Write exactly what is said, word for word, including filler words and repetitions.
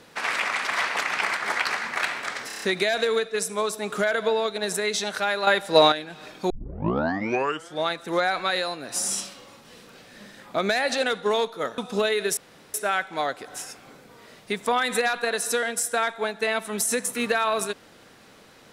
Together with this most incredible organization, Chai Lifeline, who Lifeline throughout my illness. Imagine a broker who plays the stock market. He finds out that a certain stock went down from sixty dollars